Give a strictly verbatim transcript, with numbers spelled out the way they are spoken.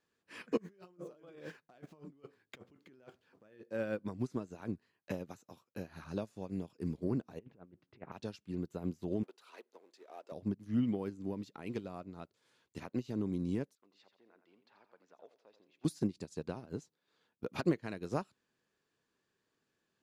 Und wir haben uns einfach, einfach nur kaputt gelacht, weil äh, man muss mal sagen, äh, was auch äh, Herr Hallervorden noch im hohen Alter mit Theaterspielen mit seinem Sohn betreibt, noch ein Theater, auch mit Wühlmäusen, wo er mich eingeladen hat. Der hat mich ja nominiert und ich habe den an dem Tag bei dieser Aufzeichnung, ich wusste nicht, dass er da ist, hat mir keiner gesagt.